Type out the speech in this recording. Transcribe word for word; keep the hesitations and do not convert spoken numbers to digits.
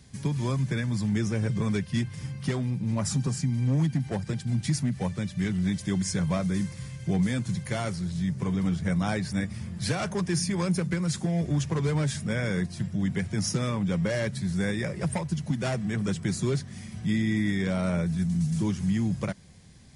Todo ano teremos um Mesa Redonda aqui, que é um, um assunto assim muito importante, muitíssimo importante mesmo. A gente tem observado aí o aumento de casos de problemas renais, né? Já aconteciam antes apenas com os problemas, né? Tipo hipertensão, diabetes, né? E a, e a falta de cuidado mesmo das pessoas. E a, de dois mil para